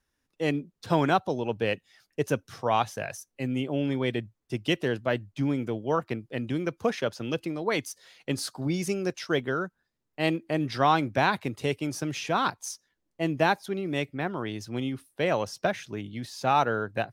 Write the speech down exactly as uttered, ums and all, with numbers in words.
and tone up a little bit. It's a process. And the only way to, to get there is by doing the work and, and doing the push-ups and lifting the weights and squeezing the trigger and, and drawing back and taking some shots. And that's when you make memories. When you fail, especially, you solder that